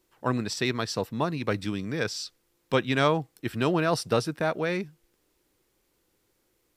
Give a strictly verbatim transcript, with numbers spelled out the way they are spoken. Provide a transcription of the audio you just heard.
or I'm going to save myself money by doing this. But, you know, if no one else does it that way,